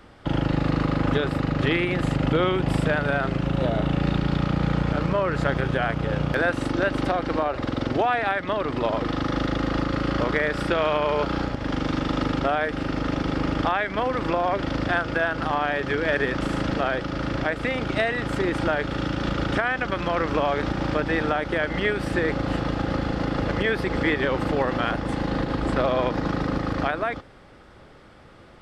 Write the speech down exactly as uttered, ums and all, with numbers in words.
Just jeans, boots, and then yeah. a motorcycle jacket. Let's let's talk about why I motovlog. Okay, so like I motovlog and then I do edits. Like I think edits is like kind of a motovlog, but in like a music a music video format. So I like